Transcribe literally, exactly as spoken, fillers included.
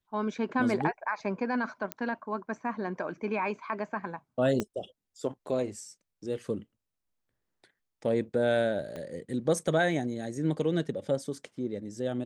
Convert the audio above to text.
هو مش هيكمل مظبوط. اكل، عشان كده انا اخترت لك وجبة سهلة. انت قلت لي عايز حاجة سهلة. كويس، صح صح، كويس زي الفل. طيب آه، الباستا بقى يعني عايزين مكرونة تبقى فيها صوص كتير، يعني ازاي اعمل